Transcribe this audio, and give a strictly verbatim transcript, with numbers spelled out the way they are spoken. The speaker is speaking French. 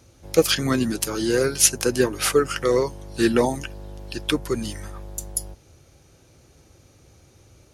Patrimoine immatériel, c'est-à-dire le folklore, les langues, les toponymes.